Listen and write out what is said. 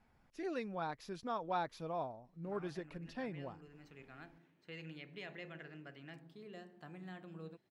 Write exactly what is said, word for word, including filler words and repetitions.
Sealing wax is not wax at all, nor does it contain wax. So இதுக்கு நீங்க எப்படி apply பண்றதுன்னு பாத்தீங்கன்னா கீழ தமிழ்நாடு முழுவதும்